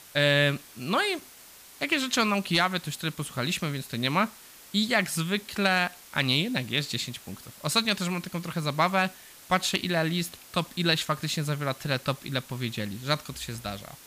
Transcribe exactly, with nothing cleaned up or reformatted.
E, no i jakie rzeczy o nauki Jawy, to już tyle posłuchaliśmy, więc to nie ma. I jak zwykle, a nie, jednak jest dziesięć punktów. Ostatnio też mam taką trochę zabawę. Patrzę ile list, top ileś faktycznie zawiera tyle top, ile powiedzieli. Rzadko to się zdarza.